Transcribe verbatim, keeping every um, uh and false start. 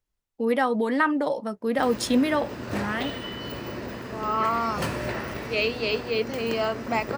Cúi đầu bốn mươi lăm độ và cúi đầu chín mươi độ. Đấy. Wow. Vậy vậy vậy thì bà có